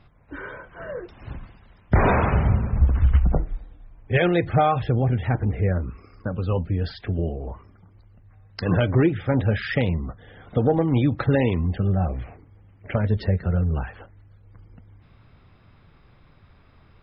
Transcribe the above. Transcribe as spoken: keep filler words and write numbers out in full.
The only part of what had happened here that was obvious to all. In her grief and her shame, the woman you claim to love tried to take her own life.